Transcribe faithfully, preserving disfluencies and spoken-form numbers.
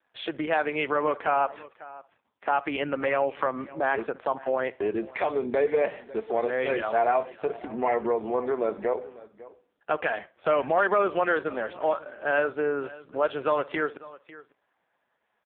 should be having a RoboCop copy in the mail from Max at some point. It is coming, baby. Just want to say shout out to Super Mario Bros. Wonder. Let's go. Okay, so Mario Brothers Wonder is in there, as is Legend of Zelda Tears